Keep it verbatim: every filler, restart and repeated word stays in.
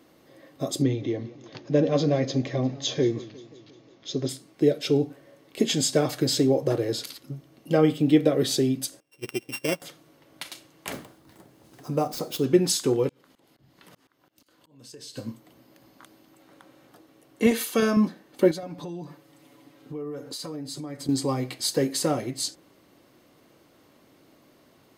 That's medium. And then it has an item count two. So the, the actual kitchen staff can see what that is. Now you can give that receipt to the kitchen staff. And that's actually been stored on the system. If, um, for example, we're selling some items like steak sides,